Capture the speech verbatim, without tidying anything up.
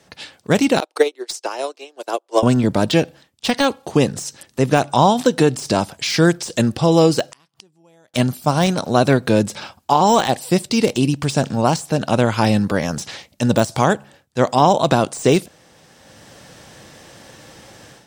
Ready to upgrade your style game without blowing your budget? Check out Quince. They've got all the good stuff, shirts and polos, activewear, and fine leather goods, all at fifty to eighty percent less than other high-end brands. And the best part? They're all about safe...